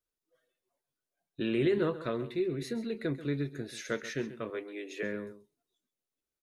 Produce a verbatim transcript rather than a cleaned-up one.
Leelenau County recently completed construction of a new jail.